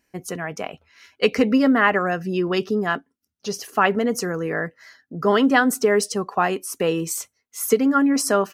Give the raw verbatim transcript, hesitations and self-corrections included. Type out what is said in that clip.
minutes in our day. It could be a matter of you waking up just five minutes earlier, going downstairs to a quiet space, sitting on your sofa